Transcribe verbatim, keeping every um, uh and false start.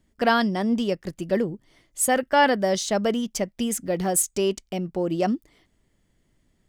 ಕ್ರಾ ನಂದಿಯ ಕೃತಿಗಳು, ಸರ್ಕಾರದ ಶಬರಿ ಛತ್ತೀಸ್‌ಗಢ ಸ್ಟೇಟ್ ಎಂಪೋರಿಯಂ,